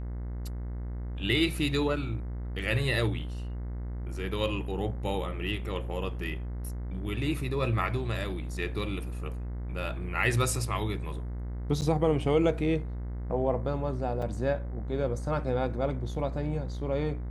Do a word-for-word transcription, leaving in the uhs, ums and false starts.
ليه في دول غنية قوي زي دول اوروبا وامريكا والحوارات دي، وليه في دول معدومة قوي زي الدول اللي في افريقيا؟ ده انا عايز بس اسمع وجهة نظر. بص يا صاحبي، انا مش هقول لك ايه، هو ربنا موزع الارزاق وكده، بس انا هجيبها لك بصوره تانية، صوره ايه